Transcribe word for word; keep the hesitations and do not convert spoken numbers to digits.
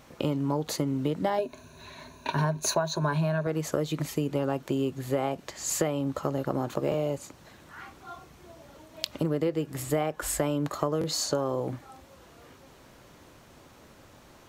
in Molten Midnight. I have swatched on my hand already, so as you can see, they're like the exact same color. Come on, focus. Anyway, they're the exact same color, so